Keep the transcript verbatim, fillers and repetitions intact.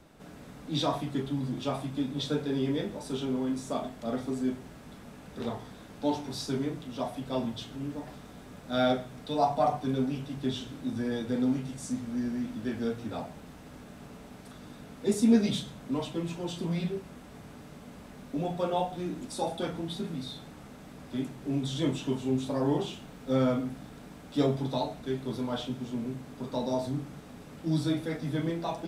e já fica tudo, já fica instantaneamente, ou seja, não é necessário estar a fazer, perdão, pós-processamento, já fica ali disponível. Uh, toda a parte de analíticas, de, de analytics e de, de identidade. Em cima disto, nós podemos construir uma panóplia de software como serviço. Okay? Um dos exemplos que eu vos vou mostrar hoje, uh, que é o portal, okay? Que é a coisa mais simples do mundo, o portal da Azure, usa efetivamente a A P